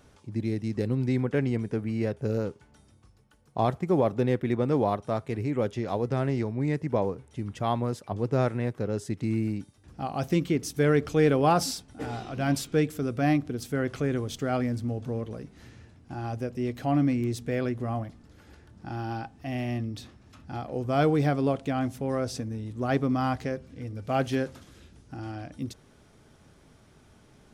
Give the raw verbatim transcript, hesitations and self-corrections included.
ඉදිරියේදී දැනුම් දීමට නියමිත වී ඇත. ආර්ථික වර්ධනය පිළිබඳ වාර්තා කෙරෙහි රජයේ අවධානය යොමු වී ඇති බව ජිම් චාමර්ස් අවධාරණය කර සිටී. I think it's very clear to us, uh, I don't speak for the bank, but it's very clear to Australians more broadly, uh, that the economy is barely growing. Uh, and uh, although we have a lot going for us in the labour market, in the budget, uh, in